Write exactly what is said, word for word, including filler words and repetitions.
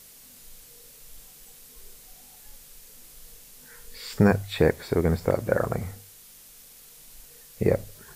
Snap check, so we're going to start barreling. Yep,